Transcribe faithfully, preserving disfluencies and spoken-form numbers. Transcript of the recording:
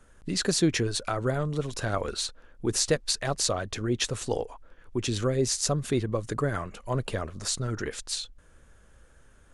These casuchas are round little towers, with steps outside to reach the floor, which is raised some feet above the ground on account of the snowdrifts.